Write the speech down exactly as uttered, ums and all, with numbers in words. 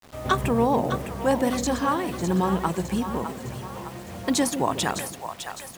After all, we're better to hide than among other people. And just watch out.